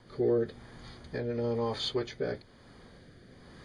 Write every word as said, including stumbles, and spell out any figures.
cord and an on-off switch back.